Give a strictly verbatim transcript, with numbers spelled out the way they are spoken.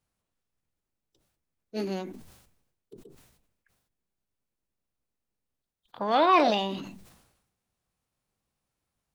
Ujú. Órale.